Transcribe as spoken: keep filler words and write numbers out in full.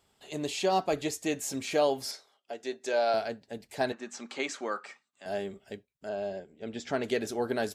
In the shop, I just did some shelves. I did. Uh, I, I kind of did some casework. I, I, uh, I'm just trying to get as organized